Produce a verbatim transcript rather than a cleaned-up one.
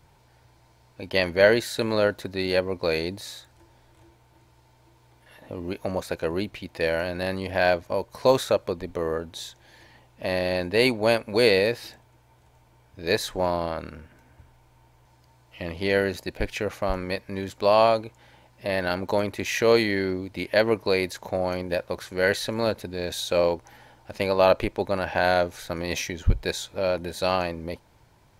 Again, very similar to the Everglades. Re almost like a repeat there. And then you have a close-up of the birds. And they went with this one. And here is the picture from Mint News Blog. And I'm going to show you the Everglades coin that looks very similar to this. So I think a lot of people are going to have some issues with this uh, design. Make